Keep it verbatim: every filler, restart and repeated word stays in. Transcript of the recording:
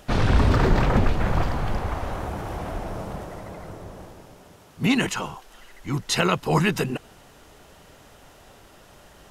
Minato, you teleported the...